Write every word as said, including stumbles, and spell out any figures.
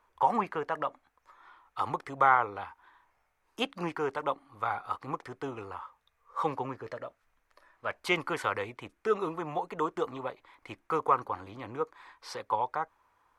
có nguy cơ tác động. Ở mức thứ ba là ít nguy cơ tác động và ở cái mức thứ tư là không có nguy cơ tác động. Và trên cơ sở đấy thì tương ứng với mỗi cái đối tượng như vậy thì cơ quan quản lý nhà nước sẽ có các